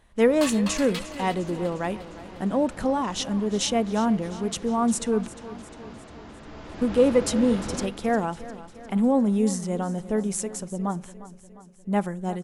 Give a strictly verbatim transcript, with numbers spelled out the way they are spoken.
"There is, in truth," added the wheelwright, "an old calash under the shed yonder which belongs to a who gave it to me to take care of, and who only uses it on the thirty-sixth of the month. Never that it